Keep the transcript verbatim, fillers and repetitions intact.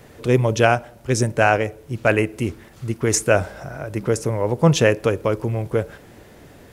Potremo già presentare i paletti di, questa, uh, di questo nuovo concetto e poi comunque